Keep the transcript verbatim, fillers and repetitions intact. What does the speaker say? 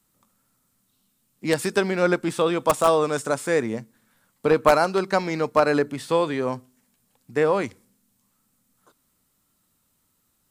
Y así terminó el episodio pasado de nuestra serie, preparando el camino para el episodio de hoy.